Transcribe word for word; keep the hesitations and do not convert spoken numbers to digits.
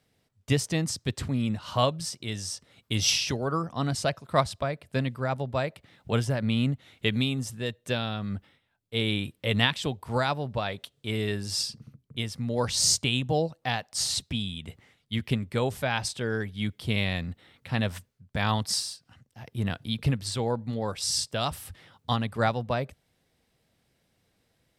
distance between hubs is is shorter on a cyclocross bike than a gravel bike. What does that mean? It means that um, a an actual gravel bike is is more stable at speed. You can go faster. You can kind of bounce. You know, you can absorb more stuff on a gravel bike.